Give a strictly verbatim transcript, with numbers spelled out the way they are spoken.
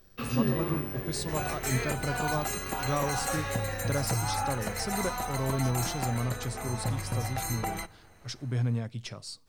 z nadhledu popisovat a interpretovat události, které se už staly. Jak se bude o roli Miloše Zemana v česko-ruských vztazích mluvit, až uběhne nějaký čas?